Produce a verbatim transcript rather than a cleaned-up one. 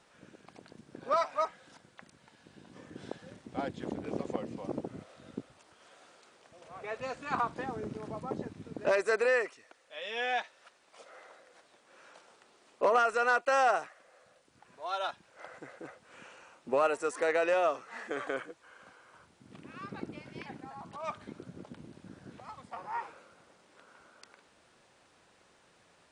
Vai, tio, dessa forte fora. Quer descer a rapel? Ele deu uma baixa de tudo. É, Cedric. Aí. Olá, Zé Natan. Bora. Bora, seus cargalhão. Ah, vai ter mesmo. Cala a boca. Vamos, salvar.